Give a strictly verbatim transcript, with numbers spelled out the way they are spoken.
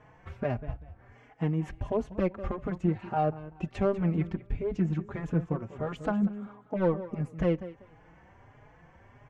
web, and its postback property helps determine if the page is requested for the first time or instead